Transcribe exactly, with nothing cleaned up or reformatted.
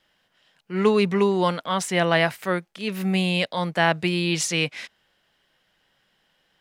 Louis Blue on asialla ja Forgive Me on tää biisi.